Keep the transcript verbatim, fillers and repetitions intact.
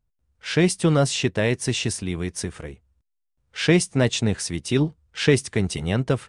шесть у нас считается счастливой цифрой. шесть ночных светил, шесть континентов,